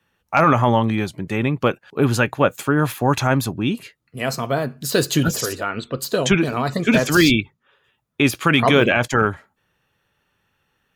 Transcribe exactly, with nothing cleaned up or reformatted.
I don't know how long you guys been dating, but it was like, what, three or four times a week? Yeah, it's not bad. It says two that's, to three times, but still, two to, you know, I think two that's to three is pretty good after